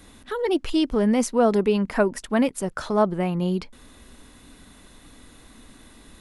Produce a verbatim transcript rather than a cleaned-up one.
How many people in this world are being coaxed when it's a club they need?